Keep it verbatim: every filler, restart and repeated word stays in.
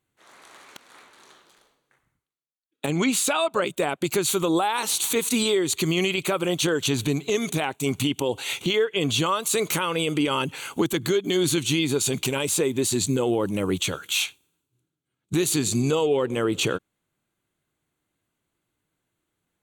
And we celebrate that because for the last fifty years, Community Covenant Church has been impacting people here in Johnson County and beyond with the good news of Jesus. And can I say, this is no ordinary church. This is no ordinary church.